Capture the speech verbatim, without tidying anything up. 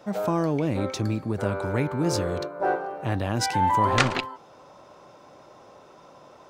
far away to meet with a great wizard and ask him for help.